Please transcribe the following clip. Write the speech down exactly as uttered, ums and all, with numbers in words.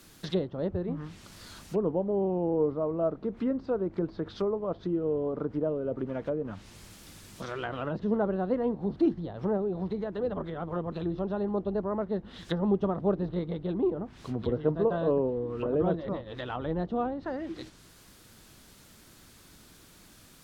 Es que he hecho, ¿eh, Pedri? Uh-huh. Bueno, vamos a hablar. ¿Qué piensa de que el sexólogo ha sido retirado de la primera cadena? Pues la, la verdad es que es una verdadera injusticia, es una injusticia tremenda, porque por, por televisión salen un montón de programas que, que son mucho más fuertes que, que, que el mío, ¿no? Como por y, ejemplo, esta, esta, o la Elena Ochoa. De, de, de la Elena Ochoa esa, ¿eh?